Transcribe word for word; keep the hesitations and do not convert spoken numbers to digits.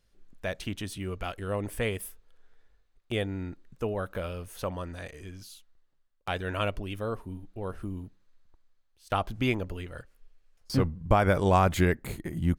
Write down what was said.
that teaches you about your own faith in the work of someone that is either not a believer who or who stops being a believer. So by that logic, you